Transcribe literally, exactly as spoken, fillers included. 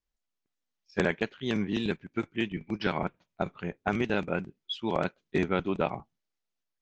C'est la quatrième ville la plus peuplée du Gujarat après Ahmedabad, Surat et Vadodara.